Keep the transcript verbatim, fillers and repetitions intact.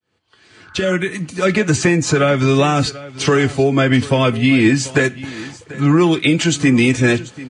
Jared, I get the sense that over the last three or four, maybe five years, that the real interest in the internet